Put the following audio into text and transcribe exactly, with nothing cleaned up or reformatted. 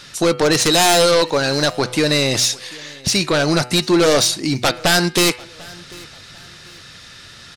fue por ese lado, con algunas cuestiones, sí, con algunos títulos impactantes.